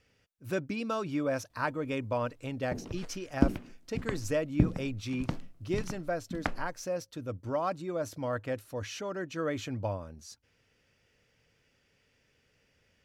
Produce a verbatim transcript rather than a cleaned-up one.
The B M O U S Aggregate Bond Index E T F, ticker Z U A G, gives investors access to the broad U S market for shorter duration bonds.